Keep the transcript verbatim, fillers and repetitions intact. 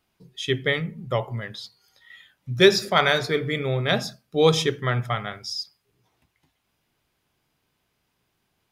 shipping documents. This finance will be known as post-shipment finance.